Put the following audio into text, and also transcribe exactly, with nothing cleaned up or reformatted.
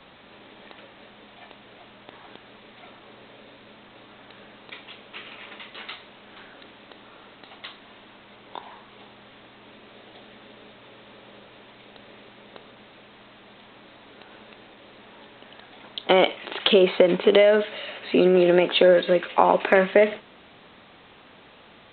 It's case sensitive, so you need to make sure it's like all perfect.